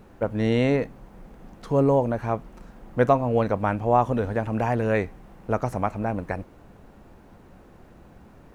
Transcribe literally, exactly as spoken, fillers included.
แบบนี้ทั่วโลกนะครับไม่ต้องกังวลกับมันเพราะว่าคนอื่นเขายังทำได้เลยแล้วก็สามารถทำได้เหมือนกัน